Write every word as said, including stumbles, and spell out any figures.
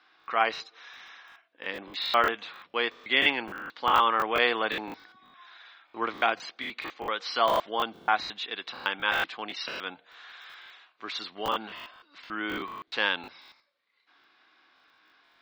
Christ. And we started way at the beginning and we're plowing our way, letting the Word of God speak for itself, one passage at a time. Matthew twenty-seven, verses one through ten.